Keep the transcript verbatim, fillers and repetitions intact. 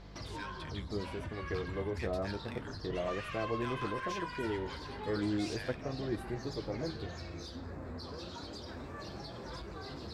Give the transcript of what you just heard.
Entonces como que luego se va dando cuenta que la vaga está volviéndose loca porque él está actuando distinto totalmente.